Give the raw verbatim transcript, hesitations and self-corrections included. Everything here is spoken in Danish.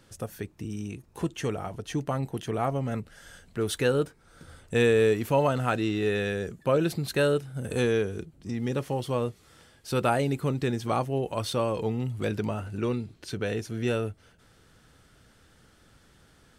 Der fik de Kuchulava, Chuban Kuchulava, man blev skadet. Øh, I forvejen har de øh, Bøjlesen skadet øh, i midterforsvaret. Så der er egentlig kun Dennis Vavro og så unge Valdemar Lund tilbage. Så vi har